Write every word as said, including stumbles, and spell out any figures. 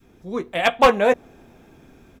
อุ้ยแอปเปิลเลย